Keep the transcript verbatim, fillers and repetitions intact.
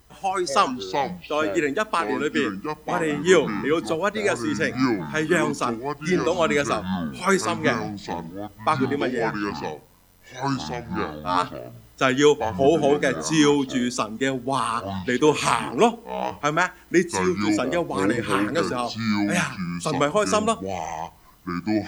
開心，在二零一八年裏邊，我哋要嚟到做一啲嘅事情，係讓神見到我哋嘅時候開心嘅，包括啲乜嘢？開心嘅啊，就係要好好嘅照住神嘅話嚟到行咯，係咪啊？你照住神嘅話嚟行嘅時候，哎呀，神咪開心咯。嚟到